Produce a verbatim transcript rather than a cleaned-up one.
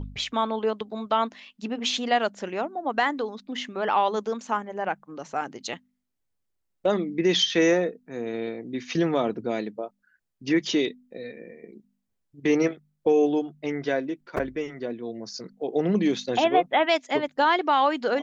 pişman oluyordu bundan gibi bir şeyler hatırlıyorum ama ben de unutmuşum. Böyle ağladığım sahneler aklımda sadece. Ben bir de şeye e, bir film vardı galiba. Diyor ki e, benim oğlum engelli, kalbi engelli olmasın. O- onu mu diyorsun acaba? Evet, evet, evet galiba oydu. Öyle